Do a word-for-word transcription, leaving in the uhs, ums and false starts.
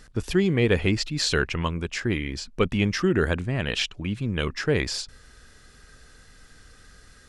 The three made a hasty search among the trees, but the intruder had vanished, leaving no trace.